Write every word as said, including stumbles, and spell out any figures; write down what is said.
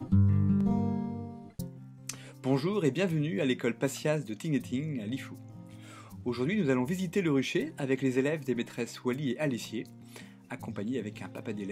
Bonjour et bienvenue à l'école Pasias de Tingeting à Lifou. Aujourd'hui nous allons visiter le rucher avec les élèves des maîtresses Wally et Alessier, accompagnés avec un papa d'élève.